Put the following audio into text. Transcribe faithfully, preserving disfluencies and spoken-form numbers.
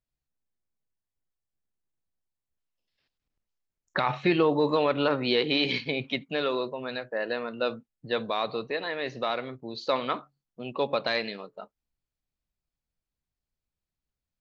काफी लोगों को मतलब यही कितने लोगों को मैंने पहले मतलब जब बात होती है ना मैं इस बारे में पूछता हूँ ना, उनको पता ही नहीं होता।